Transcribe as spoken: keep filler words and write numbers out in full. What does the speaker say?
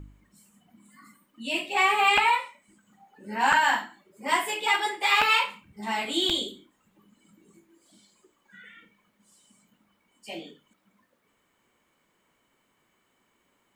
ये क्या है? घ। घ से क्या बनता है? घड़ी। चलिए